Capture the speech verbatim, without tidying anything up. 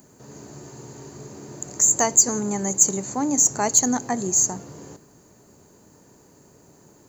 кстати у меня на телефоне скачана алиса